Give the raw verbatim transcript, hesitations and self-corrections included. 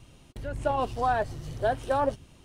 Just saw a flash. That's gotta